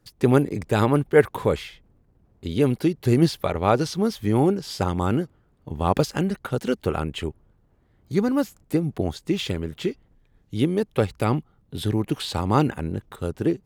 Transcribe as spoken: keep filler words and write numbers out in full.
تمن اقدامن پیٹھ خوش یم تہۍ دوٚیمس پروازس منٛز میون سامانہٕ واپس اننہٕ خٲطرٕ تلان چھِو، یمن منٛز تم پونسہٕ تہ شٲمل چھ یم مےٚ تۄہہ تام ضرورتک سامان اننہٕ خٲطرٕ